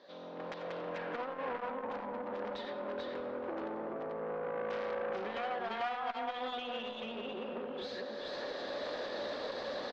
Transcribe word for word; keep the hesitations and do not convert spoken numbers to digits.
Let the leaves